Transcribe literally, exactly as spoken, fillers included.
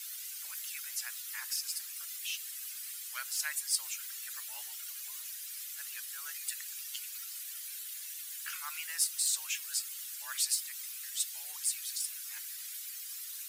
and with Cubans having access to information, websites and social media from all over the world, and the ability to communicate with one another. Communist, socialist, Marxist dictators always use the same tactic.